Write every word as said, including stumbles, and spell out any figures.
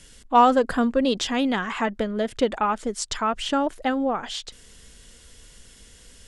All the company china had been lifted off its top shelf and washed.